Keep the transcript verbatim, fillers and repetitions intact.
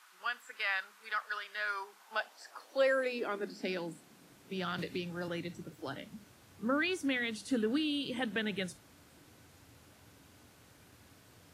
once again, we don't really know much clarity on the details beyond it being related to the flooding. Marie's marriage to Louis had been against